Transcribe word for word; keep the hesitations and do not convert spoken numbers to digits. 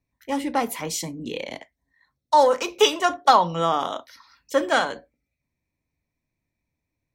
要去拜财神爷。哦，我一听就懂了，真的。